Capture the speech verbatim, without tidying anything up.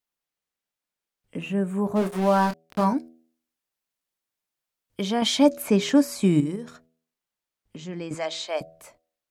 Je vous revois quand? J'achète ces chaussures. Je les achète.